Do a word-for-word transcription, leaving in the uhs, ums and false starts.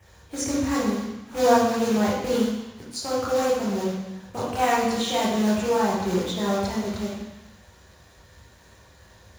His companion, whoever he might be, had slunk away from them, not caring to share the notoriety which now attended him.